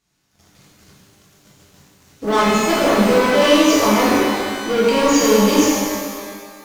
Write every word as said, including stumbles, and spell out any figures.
Once the computer is on, you can see this